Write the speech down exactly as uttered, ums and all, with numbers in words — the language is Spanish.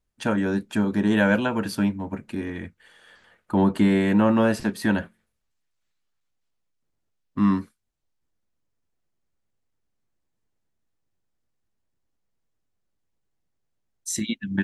Chao, yo de hecho quería ir a verla por eso mismo, porque como que no, no decepciona. Mm, sí,